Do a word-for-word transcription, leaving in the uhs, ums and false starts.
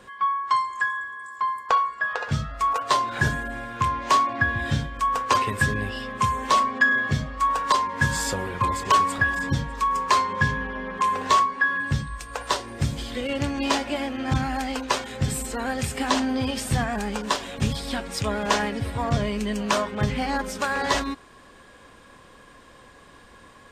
Kennst du nicht? Sorry, aber das wird jetzt reicht. Ich rede mir geheim, das alles kann nicht sein. Ich hab zwar eine Freundin, doch mein Herz war im